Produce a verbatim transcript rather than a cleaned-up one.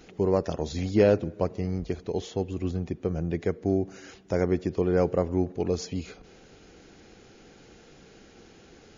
podporovat a rozvíjet uplatnění těchto osob s různým typem handicapu, tak aby tito lidé opravdu podle svých